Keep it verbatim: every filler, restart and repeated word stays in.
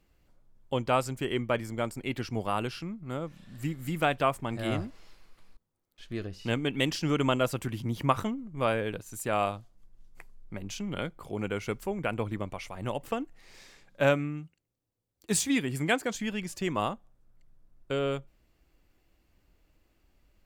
Und da sind wir eben bei diesem ganzen ethisch-moralischen. Ne? Wie, wie weit darf man ja. gehen? Schwierig. Ne? Mit Menschen würde man das natürlich nicht machen, weil das ist ja Menschen, ne? Krone der Schöpfung. Dann doch lieber ein paar Schweine opfern. Ähm, ist schwierig. Ist ein ganz, ganz schwieriges Thema. Äh,